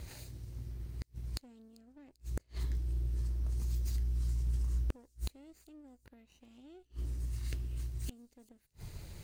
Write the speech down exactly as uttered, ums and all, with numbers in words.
turn your work. Put two single crochet into the